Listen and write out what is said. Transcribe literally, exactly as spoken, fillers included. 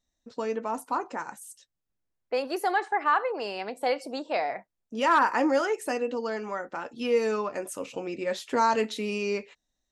Employee to Boss podcast. Thank you so much for having me. I'm excited to be here. Yeah, I'm really excited to learn more about you and social media strategy.